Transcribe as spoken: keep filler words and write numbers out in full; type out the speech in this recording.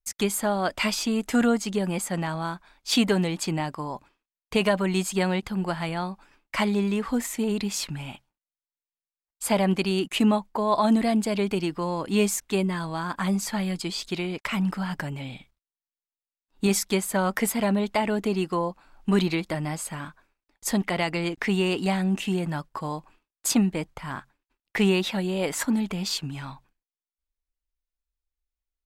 예수께서 다시 두로 지경에서 나와 시돈을 지나고 데가볼리 지경을 통과하여 갈릴리 호수에 이르시매 사람들이 귀먹고 어눌한 자를 데리고 예수께 나와 안수하여 주시기를 간구하거늘 예수께서 그 사람을 따로 데리고 무리를 떠나사 손가락을 그의 양 귀에 넣고 침뱉아 그의 혀에 손을 대시며